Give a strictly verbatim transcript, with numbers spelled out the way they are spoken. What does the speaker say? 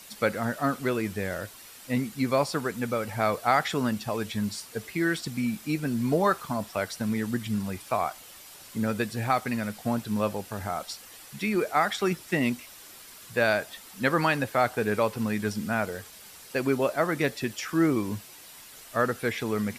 but aren't, aren't really there. And you've also written about how actual intelligence appears to be even more complex than we originally thought, you know, that's happening on a quantum level, perhaps. Do you actually think that, never mind the fact that it ultimately doesn't matter, that we will ever get to true artificial or mechanical